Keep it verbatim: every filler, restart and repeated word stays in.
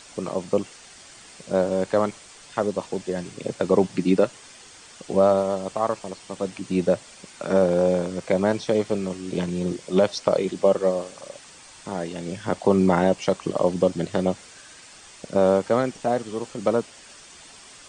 تكون افضل. آه كمان حابب اخد يعني تجارب جديده واتعرف على ثقافات جديده. آه كمان شايف انه ال- يعني اللايف ستايل بره يعني هكون معاه بشكل افضل من هنا. آه كمان انت عارف ظروف البلد